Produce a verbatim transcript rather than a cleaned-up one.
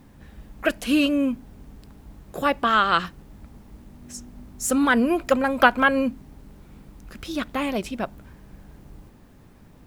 กระทิงควายป่าสมันกำลังกลัดมันคือพี่อยากได้อะไรที่แบบ